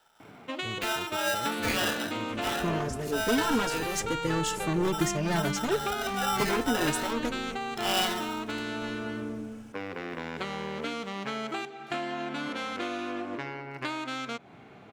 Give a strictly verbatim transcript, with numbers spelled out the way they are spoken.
δύο μας βρίσκεται ως φωνή της Ελλάδας Help και μπορείτε να μας στέλνετε